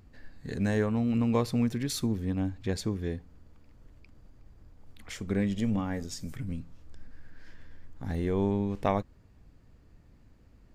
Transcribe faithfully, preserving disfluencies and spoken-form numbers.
Né, eu não, não gosto muito de S U V, né? De S U V. Acho grande demais, assim, pra mim. Aí eu tava